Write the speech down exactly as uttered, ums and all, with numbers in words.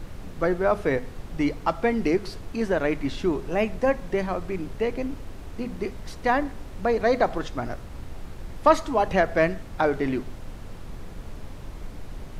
by way of a, the appendix is a right issue. Like that they have been taken the, the stand by right approach manner. First what happened, I will tell you.